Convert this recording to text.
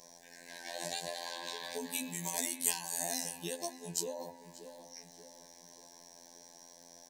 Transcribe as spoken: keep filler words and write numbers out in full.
उनकी बीमारी क्या है ये तो पूछो।